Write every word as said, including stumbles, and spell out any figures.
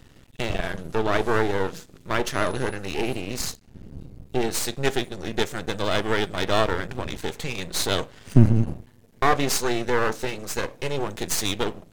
And the library of my childhood in the eighties is significantly different than the library of my daughter in twenty fifteen. So mm-hmm. obviously there are things that anyone could see, but